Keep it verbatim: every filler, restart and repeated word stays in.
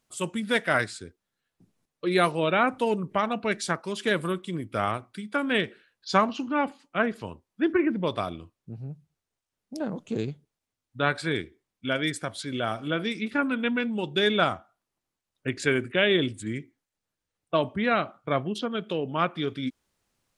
Στο πι δέκα είσαι. Η αγορά των πάνω από εξακόσια ευρώ κινητά ήταν Samsung iPhone. Δεν υπήρχε τίποτα άλλο. Mm-hmm. Ναι, οκ. Okay. Εντάξει. Δηλαδή στα ψηλά. Δηλαδή είχαν ναι μεν μοντέλα εξαιρετικά η ελ τζι, τα οποία τραβούσαν το μάτι ότι